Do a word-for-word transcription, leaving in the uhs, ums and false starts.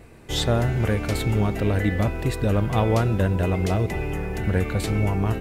Mereka semua telah dibaptis dalam awan dan dalam laut. Mereka semua makan